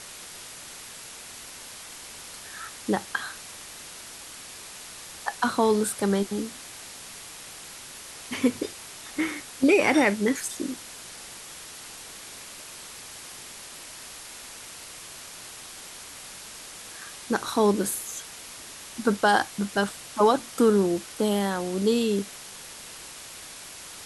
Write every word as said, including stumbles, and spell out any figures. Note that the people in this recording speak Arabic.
لا. لا خالص كمان. ليه ارعب نفسي؟ لا خالص. ببقى ببقى في توتر وبتاع وليه.